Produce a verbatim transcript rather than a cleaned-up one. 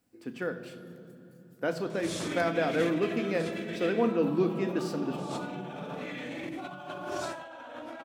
to church. That's what they found out. They were looking at, so they wanted to look into some of this.